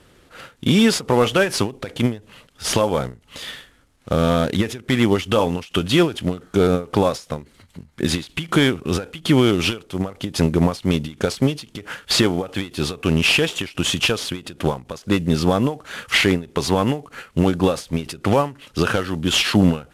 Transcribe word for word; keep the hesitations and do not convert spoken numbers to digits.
И сопровождается вот такими словами. Я терпеливо ждал, ну что делать, мой класс там здесь пикаю, запикиваю, жертвы маркетинга, масс-медиа и косметики, все в ответе за то несчастье, что сейчас светит вам. Последний звонок, в шейный позвонок, мой глаз метит вам, захожу без шума